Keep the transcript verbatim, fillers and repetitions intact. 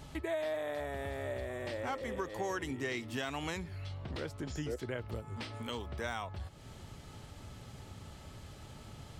day. Happy recording day, gentlemen. Rest in peace to that brother. No doubt.